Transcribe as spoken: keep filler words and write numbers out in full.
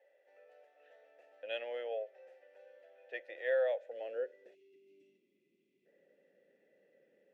And then we will take the air out from under it.